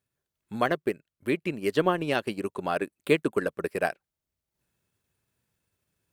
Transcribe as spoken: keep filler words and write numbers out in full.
மணப்பெண் வீட்டின் எஜமானியாக இருக்குமாறு கேட்டுக் கொள்ளப்படுகிறார்.